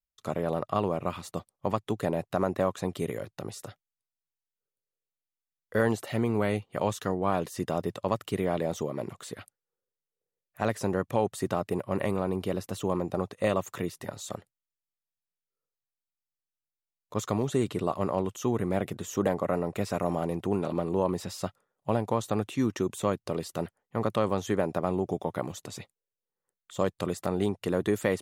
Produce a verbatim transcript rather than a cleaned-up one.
Karjalan aluerahasto ovat tukeneet tämän teoksen kirjoittamista. Ernest Hemingway ja Oscar Wilde-sitaatit ovat kirjailijan suomennoksia. Alexander Pope-sitaatin on englannin kielestä suomentanut Elof Christianson. Koska musiikilla on ollut suuri merkitys Sudenkorannon kesäromaanin tunnelman luomisessa, olen koostanut YouTube-soittolistan, jonka toivon syventävän lukukokemustasi. Soittolistan linkki löytyy Facebook